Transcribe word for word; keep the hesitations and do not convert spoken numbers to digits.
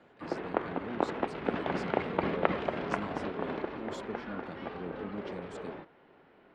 S následnou úspešnou kapitolou plnočiarovského